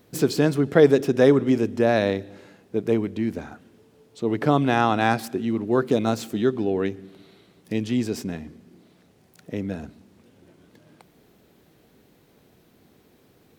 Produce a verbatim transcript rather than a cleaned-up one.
Of sins, we pray that today would be the day that they would do that. So we come now and ask that you would work in us for your glory. In Jesus' name, amen.